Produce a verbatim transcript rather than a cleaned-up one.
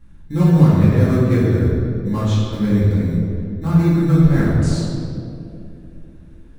No one had ever given her much of anything, not even her parents.